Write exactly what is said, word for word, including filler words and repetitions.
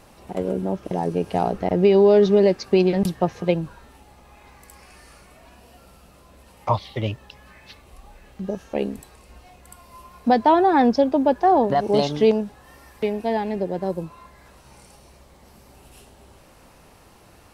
I don't know फिर आगे क्या होता है. Viewers will experience buffering. Buffering buffering बताओ ना, आंसर तो बताओ. वो स्ट्रीम स्ट्रीम का जाने दो, बताओ तुम.